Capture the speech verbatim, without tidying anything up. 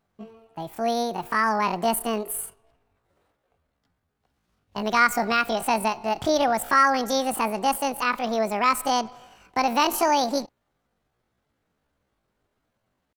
They flee, they follow at a distance. In the Gospel of Matthew, it says that, that Peter was following Jesus at a distance after he was arrested, but eventually he